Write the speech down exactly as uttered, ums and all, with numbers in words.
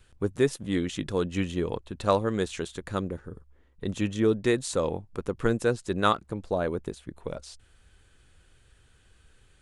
With this view, she told Jiujiu to tell her mistress to come to her, and Jiujiu did so, but the princess did not comply with this request.